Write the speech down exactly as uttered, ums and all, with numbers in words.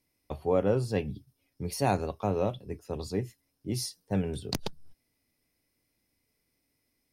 Ɣef warraz-agi, yemsaɛad lqader deg terẓit-is tamenzut.